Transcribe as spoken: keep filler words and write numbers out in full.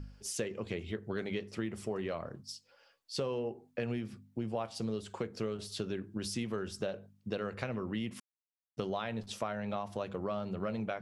say, okay, here we're going to get three to four yards. So, and we've we've watched some of those quick throws to the receivers that that are kind of a read. The line is firing off like a run. The running back